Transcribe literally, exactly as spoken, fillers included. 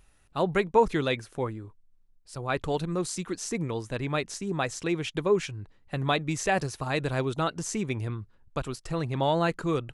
I'll break both your legs for you." So I told him those secret signals that he might see my slavish devotion, and might be satisfied that I was not deceiving him, but was telling him all I could.